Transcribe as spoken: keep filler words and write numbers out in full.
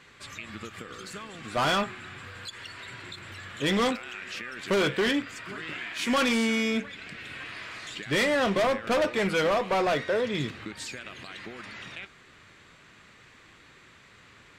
Into the third zone. Zion. Ingram. For the three. Shmoney. Damn, bro. Pelicans are up by like thirty. Good setup by Gordon.